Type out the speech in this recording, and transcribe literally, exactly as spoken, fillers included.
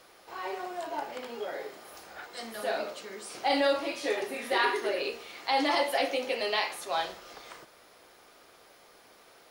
I don't know that many words. And no so, pictures. And no pictures, exactly. And that's, I think, in the next one.